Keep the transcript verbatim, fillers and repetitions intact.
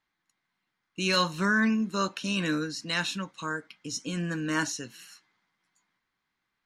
The Auvergne Volcanoes National Park is in the massif.